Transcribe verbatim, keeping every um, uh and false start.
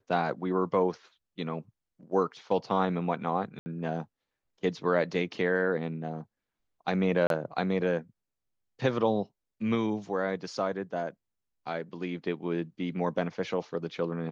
that we were both, you know, worked full time and whatnot, and uh, kids were at daycare, and uh, I made a I made a pivotal move where I decided that I believed it would be more beneficial for the children